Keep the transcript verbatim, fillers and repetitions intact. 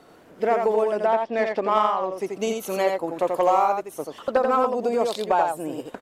Dragovoljno dati nešto malo, sitnicu neku, čokoladicu, da malo budu još ljubazniji.